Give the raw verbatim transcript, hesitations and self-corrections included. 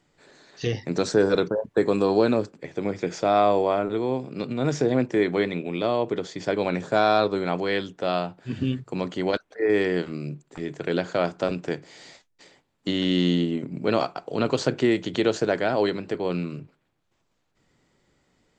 Sí, Entonces, de repente, cuando, bueno, estoy muy estresado o algo, no, no necesariamente voy a ningún lado, pero si salgo a manejar, doy una vuelta, ujú, como que igual te, te, te relaja bastante. Y bueno, una cosa que, que quiero hacer acá, obviamente con,